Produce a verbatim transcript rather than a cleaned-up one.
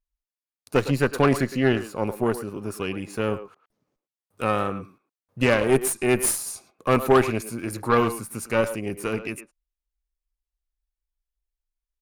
So she said twenty-six years on the force with this lady. So, um, yeah, it's it's unfortunate. It's, it's gross. It's disgusting. It's like it's